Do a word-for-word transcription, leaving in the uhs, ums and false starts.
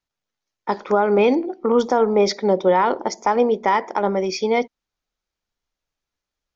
Actualment, l'ús del mesc natural està limitat a la medicina xinesa.